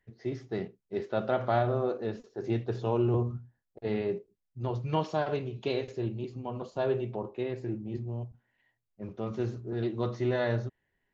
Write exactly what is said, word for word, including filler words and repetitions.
existe, está atrapado, es- se siente solo, eh, no, no sabe ni qué es el mismo, no sabe ni por qué es el mismo. Entonces, el Godzilla es